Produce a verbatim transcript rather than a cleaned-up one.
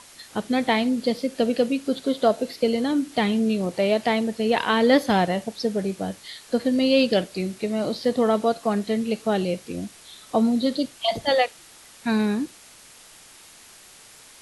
अपना टाइम, जैसे कभी कभी कुछ कुछ टॉपिक्स के लिए ना टाइम नहीं होता है या टाइम मतलब या आलस आ रहा है सबसे बड़ी बात, तो फिर मैं यही करती हूँ कि मैं उससे थोड़ा बहुत कंटेंट लिखवा लेती हूँ। और मुझे तो ऐसा लग हाँ